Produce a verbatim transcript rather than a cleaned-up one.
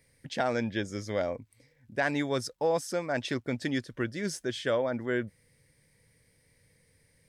challenges as well. Dani was awesome, and she'll continue to produce the show, and we're